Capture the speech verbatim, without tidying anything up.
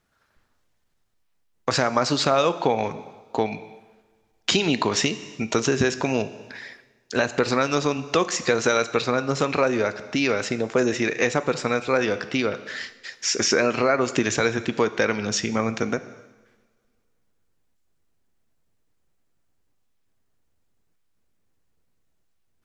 O sea, más usado con, con químicos, ¿sí? Entonces es como, las personas no son tóxicas, o sea, las personas no son radioactivas, ¿sí? No puedes decir, esa persona es radioactiva. Es, es raro utilizar ese tipo de términos, ¿sí? ¿Me hago entender?